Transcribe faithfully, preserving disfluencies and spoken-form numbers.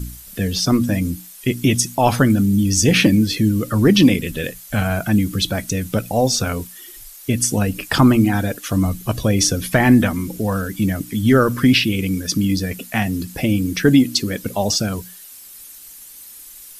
there's something, it, it's offering the musicians who originated it uh, a new perspective, but also it's like coming at it from a, a place of fandom, or, you know, you're appreciating this music and paying tribute to it, but also